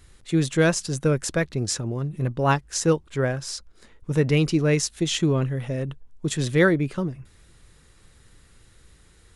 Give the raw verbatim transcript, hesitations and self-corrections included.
She was dressed as though expecting someone, in a black silk dress, with a dainty lace fichu on her head, which was very becoming.